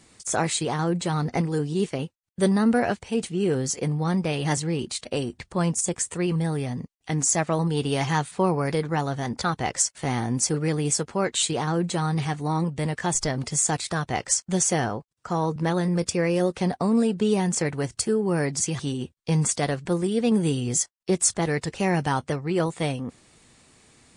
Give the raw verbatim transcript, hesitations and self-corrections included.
Are Xiao Zhan and Liu Yifei. The number of page views in one day has reached eight point six three million, and several media have forwarded relevant topics. Fans who really support Xiao Zhan have long been accustomed to such topics. The so-called melon material can only be answered with two words: he. Instead of believing these, it's better to care about the real thing.